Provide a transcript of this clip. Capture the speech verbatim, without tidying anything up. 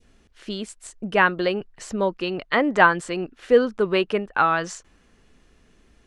Feasts, gambling, smoking, and dancing filled the vacant hours.